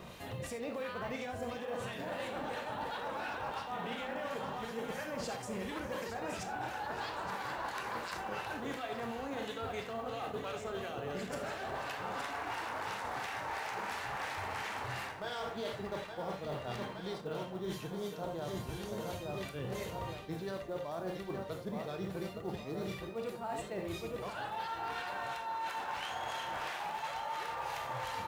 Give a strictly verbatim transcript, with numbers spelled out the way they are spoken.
इसे नहीं कोई पता नहीं क्या समझ रहे हैं शख्स नहीं भाई ने मुंह ही जो किया हाथ परसल जा रहे हैं। मैं आपकी एक्टिंग का बहुत बड़ा फैन हूं, प्लीज करो। मुझे यकीन था कि आप देखिए आप जब आ रहे थे वो लग्जरी गाड़ी खड़ी थी वो मेरी खड़ी मुझे खास कर रही